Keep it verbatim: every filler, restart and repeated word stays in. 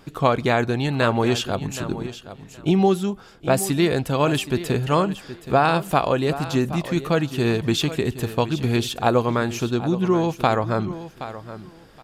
کارگردانی نمایش قبول شده بود. این موضوع وسیله انتقالش به تهران و فعالیت جدی توی کاری که به شکل اتفاقی بهش علاقه‌مند شده بود رو فراهم